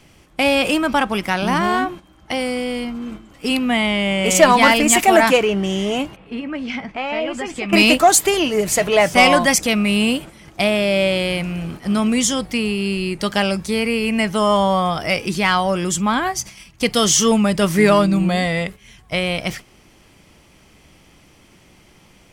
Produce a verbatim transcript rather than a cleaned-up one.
Ε, είμαι πάρα πολύ καλά. Mm-hmm. Ε, είμαι. Είσαι όμορφη, είσαι φορά... καλοκαιρινή. Είμαι για. Ε, Θέλοντας και μη. Κριτικό στυλ, σε βλέπω. Θέλοντας και μη. Ε, νομίζω ότι το καλοκαίρι είναι εδώ ε, για όλους μας και το ζούμε, το βιώνουμε. Mm. Ε, ευ...